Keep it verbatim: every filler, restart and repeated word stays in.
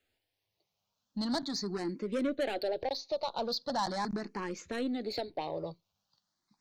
Nel maggio seguente viene operato alla prostata all'ospedale Albert Einstein di San Paolo.